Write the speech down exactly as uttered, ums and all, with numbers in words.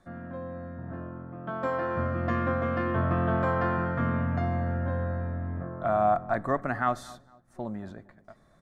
Uh, I grew up in a house full of music.